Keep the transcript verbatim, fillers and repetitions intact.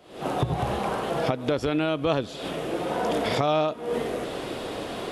حدثنا بهز حا